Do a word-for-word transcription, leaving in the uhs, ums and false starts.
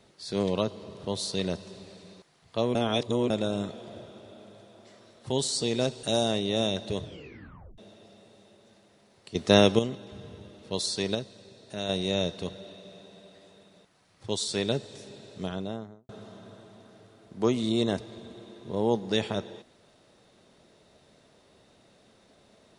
سورة فصلت. قول تعالى فصلت آياته كتاب فصلت آياته. فصلت معناها بينت ووضحت